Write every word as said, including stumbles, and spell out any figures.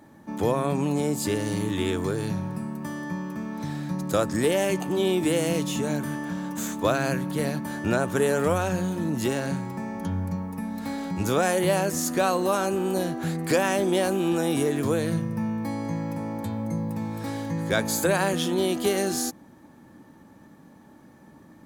Помните ли вы тот летний вечер в парке на природе? Дворец, колонны, каменные львы, как стражники